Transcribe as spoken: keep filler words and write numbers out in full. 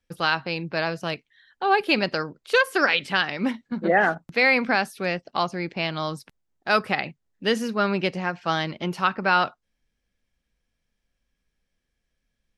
was laughing, but I was like, oh, I came at the just the right time. Yeah. Very impressed with all three panels. Okay. This is when we get to have fun and talk about